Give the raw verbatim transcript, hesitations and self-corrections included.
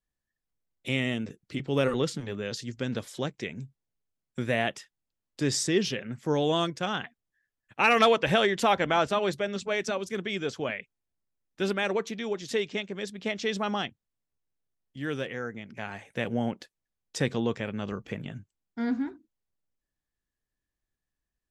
And people that are listening to this, you've been deflecting that decision for a long time. I don't know what the hell you're talking about. It's always been this way. It's always going to be this way. Doesn't matter what you do, what you say. You can't convince me, can't change my mind. You're the arrogant guy that won't take a look at another opinion. Mm-hmm.